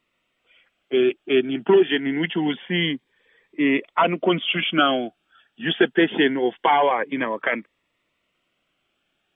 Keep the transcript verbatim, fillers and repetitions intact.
uh, an implosion in which we will see uh, unconstitutional usurpation of power in our country.